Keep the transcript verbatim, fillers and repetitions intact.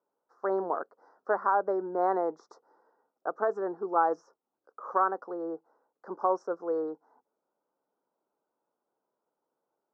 framework for how they managed a president who lies chronically, compulsively,